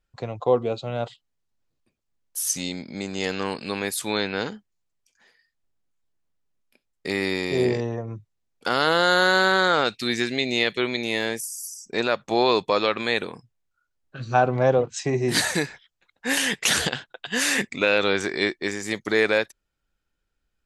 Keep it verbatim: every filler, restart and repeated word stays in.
que nunca volvió a sonar. Sí, mi niña no, no me suena. Eh, Eh, ah, tú dices mi niña, pero mi niña es el apodo, Pablo Armero. Armero, sí, sí. Claro, ese, e- ese siempre era